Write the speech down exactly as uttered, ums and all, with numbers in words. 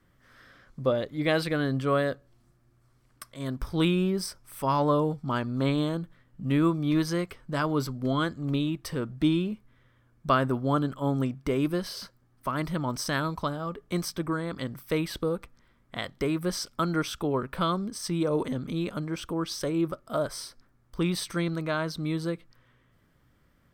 But you guys are going to enjoy it. And please follow my man, New Music. That was Want Me To Be by the one and only Davis. Find him on SoundCloud, Instagram, and Facebook at Davis underscore come, C O M E underscore save us. Please stream the guy's music.